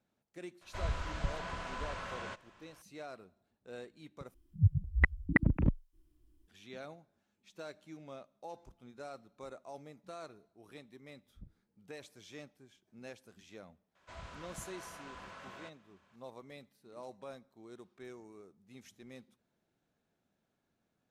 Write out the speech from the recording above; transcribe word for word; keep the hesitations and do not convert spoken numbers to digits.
Creio que está aqui uma oportunidade para potenciar uh, e para a região. Está aqui uma oportunidade para aumentar o rendimento destas gentes nesta região. Não sei se, recorrendo novamente ao Banco Europeu de Investimento,